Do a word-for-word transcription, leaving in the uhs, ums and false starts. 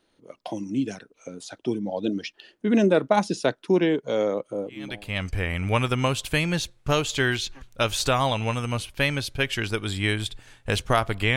قانونی در سکتور معادن میشه. ببینید در بحث سکتور propaganda campaign, one of the most famous posters of Stalin, one of the most famous pictures that was used as propaganda